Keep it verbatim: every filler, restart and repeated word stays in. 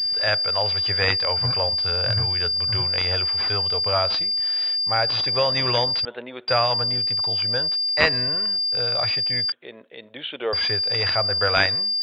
de app en alles wat je weet over klanten en hoe je dat moet doen en je hele fulfillment operatie. Maar het is natuurlijk wel een nieuw land met een nieuwe taal, met een nieuw type consument. En uh, als je natuurlijk in, in Düsseldorf zit en je gaat naar Berlijn,